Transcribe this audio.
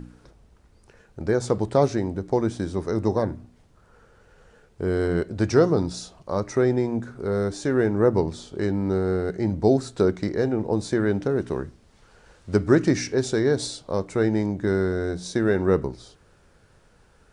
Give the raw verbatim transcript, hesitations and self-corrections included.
And they are sabotaging the policies of Erdogan. Uh, the Germans are training uh, Syrian rebels in, uh, in both Turkey and in, on Syrian territory. The British S A S are training uh, Syrian rebels.